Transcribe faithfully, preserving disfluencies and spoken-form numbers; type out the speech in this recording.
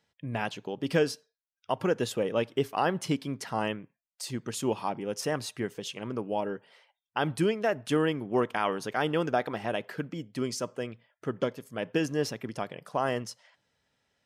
magical. Because I'll put it this way, like if I'm taking time to pursue a hobby, let's say I'm spearfishing and I'm in the water, I'm doing that during work hours. Like I know in the back of my head, I could be doing something productive for my business. I could be talking to clients.